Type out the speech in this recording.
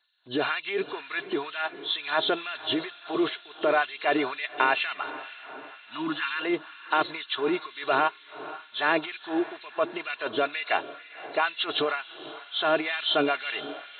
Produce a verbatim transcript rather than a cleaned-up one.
जहाँगीरको मृत्यु हुँदा सिंहासनमा जीवित पुरुष उत्तराधिकारी हुने आशामा नूरजहाँले आफ्नी छोरीको विवाह जहाँगीरको उपपत्नीबाट जन्मेका कान्छो छोरा शहरयारसँग गरिन्।